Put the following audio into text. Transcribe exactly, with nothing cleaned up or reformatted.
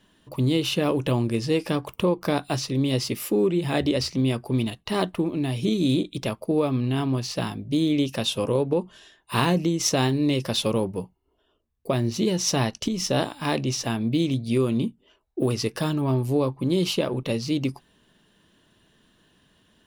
Kunyesha utaongezeka kutoka asilimia sifuri hadi asilimia kumi na tatu, na hii itakuwa mnamo saa mbili kasorobo hadi saa nne kasorobo. Kuanzia saa tisa hadi saa mbili jioni, uwezekano wa mvua kunyesha utazidi